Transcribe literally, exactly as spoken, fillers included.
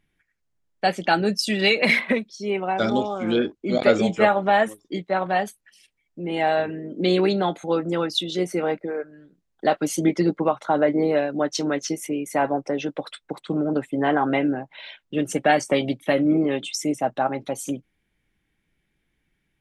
Ça, c'est un autre sujet qui est C'est un autre vraiment euh, sujet. Tu as hyper, raison, tu as hyper complètement vaste, raison. hyper vaste. Mais, euh, mais oui, non, pour revenir au sujet, c'est vrai que euh, la possibilité de pouvoir travailler euh, moitié-moitié, c'est, c'est avantageux pour tout, pour tout le monde au final, hein. Même, euh, je ne sais pas, si tu as une vie de famille, euh, tu sais, ça permet de faciliter